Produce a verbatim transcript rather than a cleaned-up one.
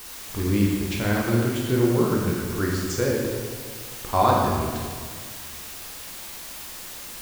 believed the child understood a word that the priest said. Pa didn't.